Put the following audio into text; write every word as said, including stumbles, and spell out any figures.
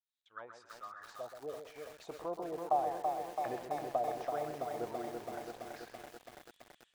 Stuff rich, superbly attired, and attended by the trained livery of masters.